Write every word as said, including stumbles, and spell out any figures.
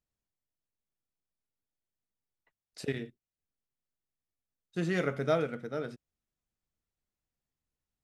Sí, sí, sí, respetable, respetable. Sí.